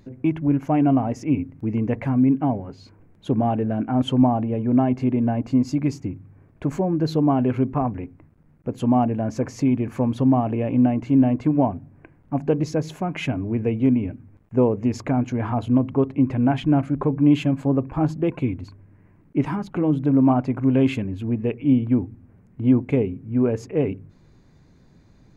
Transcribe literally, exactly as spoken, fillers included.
It will finalize it within the coming hours. Somaliland and Somalia united in nineteen sixty to form the Somali Republic, but Somaliland succeeded from Somalia in nineteen ninety-one after dissatisfaction with the Union. Though this country has not got international recognition for the past decades, it has close diplomatic relations with the E U, U K, U S A,